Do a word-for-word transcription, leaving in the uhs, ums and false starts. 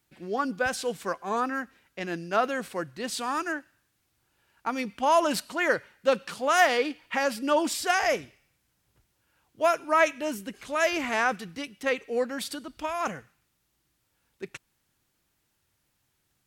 one vessel for honor and another for dishonor? I mean, Paul is clear. The clay has no say. What right does the clay have to dictate orders to the potter? The